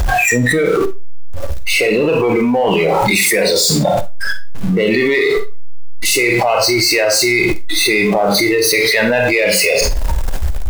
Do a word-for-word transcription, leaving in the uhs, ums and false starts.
Çünkü şeyde de bölünme oluyor iş piyasasında. Belli bir şey parti, siyasi şey partiyi destekleyenler diğer siyasi